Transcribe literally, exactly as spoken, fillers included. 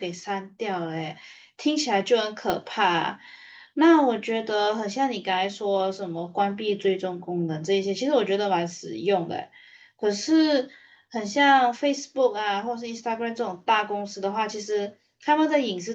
给删掉了耶，听起来就很可怕。那我觉得很像你刚才说什么关闭追踪功能这些，其实我觉得蛮实用的。可是很像 Facebook 啊，或是 Instagram 这种大公司的话，其实他们的隐私